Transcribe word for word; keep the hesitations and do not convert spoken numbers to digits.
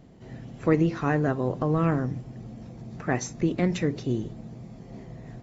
For the high-level alarm, press the Enter key.